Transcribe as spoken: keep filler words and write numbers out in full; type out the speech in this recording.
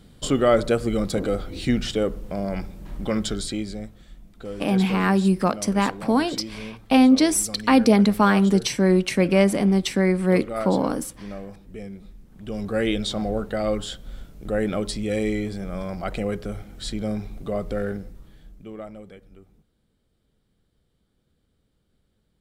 Stuttgart is definitely going to take a huge step um, going into the season. And how you got you know, to that point, season, and so just identifying the true triggers and the true root cause. Have, you know, been doing great in summer workouts, great in O T As, and um, I can't wait to see them go out there and do what I know they can do.